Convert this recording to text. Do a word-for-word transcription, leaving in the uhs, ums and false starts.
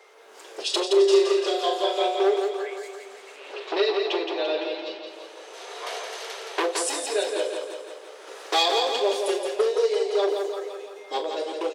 Ekitongole ky'ettaka Kavako n'ebintu ebirala bingi okusinziira ddala abantu baffe mu mbeera ey'enjawulo abamanyiddwa